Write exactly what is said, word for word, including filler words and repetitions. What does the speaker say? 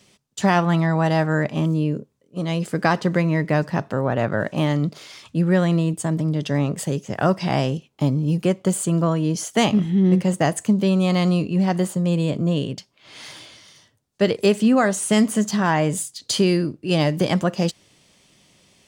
traveling or whatever, and you, you know, you forgot to bring your Go Cup or whatever, and you really need something to drink. So you say, okay, and you get the single use thing mm-hmm. because that's convenient and you, you have this immediate need. But if you are sensitized to, you know, the implication